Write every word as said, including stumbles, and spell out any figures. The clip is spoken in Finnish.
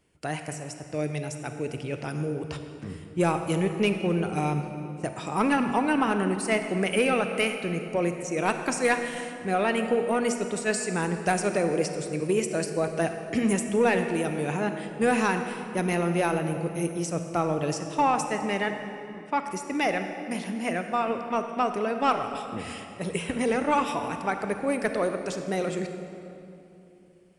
tai ehkäisevästä toiminnasta kuitenkin jotain muuta. Mm. Ja, ja nyt niin kun, äh, se ongelma, ongelmahan on nyt se, että kun me ei olla tehty niitä poliittisia ratkaisuja, me ollaan niin kuin onnistuttu sössimään nyt tämä sote-uudistus niin kuin viisitoista vuotta ja se tulee nyt liian myöhään, myöhään ja meillä on vielä niin kuin isot taloudelliset haasteet meidän, faktisesti meidän, meidän, meidän val, val, valtiolla ei varaa, mm. eli meillä ei ole rahaa, että vaikka me kuinka toivottaisiin, että meillä olisi yhtä